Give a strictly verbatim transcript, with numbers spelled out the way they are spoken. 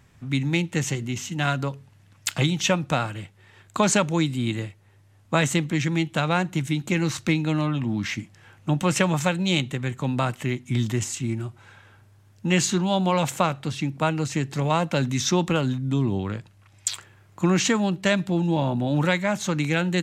Probabilmente sei destinato a inciampare. Cosa puoi dire? Vai semplicemente avanti finché non spengono le luci. Non possiamo fare niente per combattere il destino. Nessun uomo l'ha fatto sin quando si è trovato al di sopra del dolore. Conoscevo un tempo un uomo, un ragazzo di grande